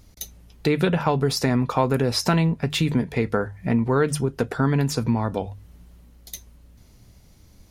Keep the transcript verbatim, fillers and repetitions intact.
David Halberstam called it a stunning achievement paper and words with the permanence of marble.